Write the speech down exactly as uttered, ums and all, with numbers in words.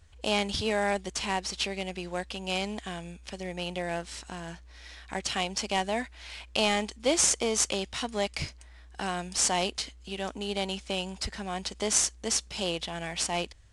And here are the tabs that you're going to be working in um, for the remainder of uh, our time together. And this is a public um, site. You don't need anything to come onto this, this page on our site.